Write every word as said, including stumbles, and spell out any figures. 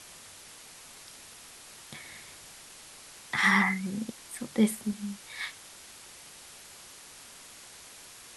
はい、そうですね。